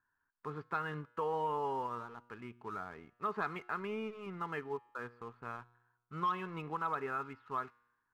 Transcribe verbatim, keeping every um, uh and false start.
pues están en toda la película y no sé, a mí a mí no me gusta eso, o sea, no hay ninguna variedad visual